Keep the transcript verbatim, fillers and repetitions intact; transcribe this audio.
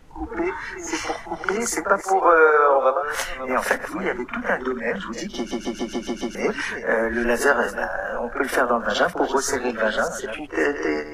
couper, c'est pour couper, c'est pas pour... Euh, on va pas... Et en fait, oui, il y avait tout un domaine, je vous dis, qui est... Euh, le laser, euh, on peut le faire dans le vagin pour resserrer le vagin, c'est une...